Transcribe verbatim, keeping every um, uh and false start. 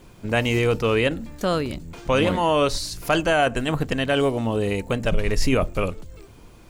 Dani, Diego, ¿todo bien? Todo bien. Podríamos, falta, tendríamos que tener algo como de cuenta regresiva, perdón.